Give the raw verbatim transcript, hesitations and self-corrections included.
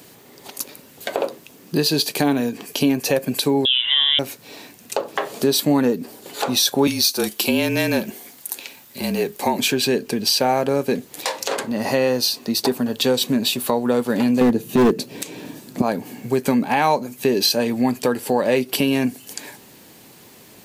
This is the kind of can tapping tool I have. This one, it you squeeze the can in it and it punctures it through the side of it, and it has these different adjustments you fold over in there to fit. Like with them out, it fits a one thirty-four A can.